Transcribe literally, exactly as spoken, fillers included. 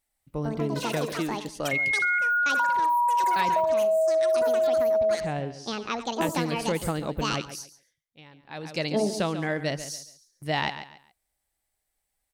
people and doing the show too, just like I, because I was getting so nervous storytelling open mics, and I was getting so nervous that